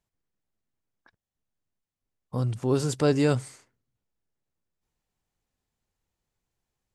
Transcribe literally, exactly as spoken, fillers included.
Und wo ist es bei dir?